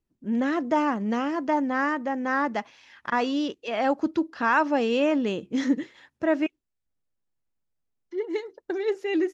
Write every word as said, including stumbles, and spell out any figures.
Nada, nada, nada, nada. Aí é, eu cutucava ele para ver, pra ver se ele